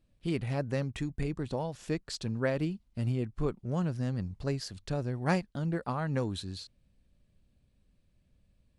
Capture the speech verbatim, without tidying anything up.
He had had them two papers all fixed and ready, and he had put one of them in place of t'other right under our noses.